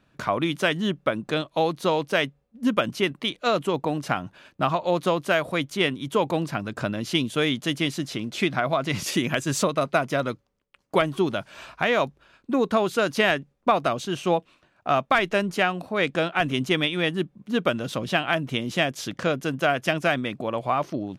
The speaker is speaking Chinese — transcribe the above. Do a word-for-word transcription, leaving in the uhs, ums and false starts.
考虑在日本跟欧洲，在日本建第二座工厂，然后欧洲再会建一座工厂的可能性，所以这件事情去台化这件事情还是受到大家的关注的。还有路透社现在报道是说，呃，拜登将会跟岸田见面，因为 日, 日本的首相岸田现在此刻正在将在美国的华府